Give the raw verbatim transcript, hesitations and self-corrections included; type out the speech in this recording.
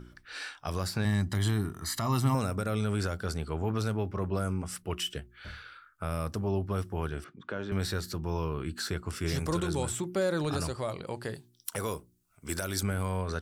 A vlastne, takže stále sme ale naberali nových zákazníkov. Vôbec nebol problém v počte. A to bolo úplne v pohode. Každý mesiac to bolo x ako firiem. Čiže produkt bol sme... super, ľudia ano. Sa chválili, OK. Ako, vydali sme ho,